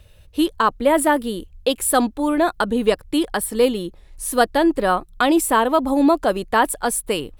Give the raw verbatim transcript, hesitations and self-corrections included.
ही आपल्या जागी एक संपूर्ण अभिव्यक्ती असलेली स्वतंत्र आणि सार्वभौम कविताच असते.